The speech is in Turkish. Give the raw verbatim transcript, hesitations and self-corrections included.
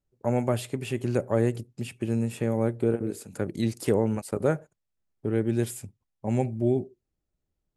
Ama başka bir şekilde Ay'a gitmiş birini şey olarak görebilirsin. Tabii ilki olmasa da görebilirsin. Ama bu